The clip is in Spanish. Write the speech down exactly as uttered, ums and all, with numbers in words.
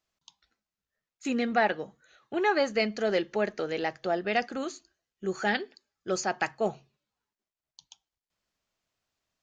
Sin embargo, una vez dentro del puerto de la actual Veracruz, Luján los atacó.